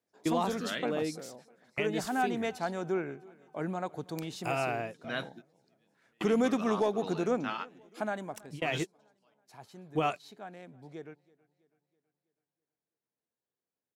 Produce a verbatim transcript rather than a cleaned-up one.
손수를 찔렀어요. 그러니 하나님의 자녀들 얼마나 고통이 심했을까요? 그럼에도 불구하고 그들은 하나님 앞에서 자신들의 시간의 무게를